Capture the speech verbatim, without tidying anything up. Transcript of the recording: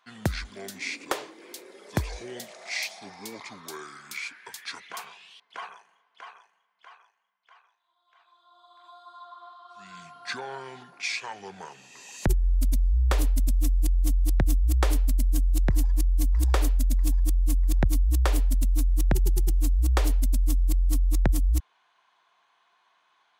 monster that haunts the waterways of Japan. The giant salamander.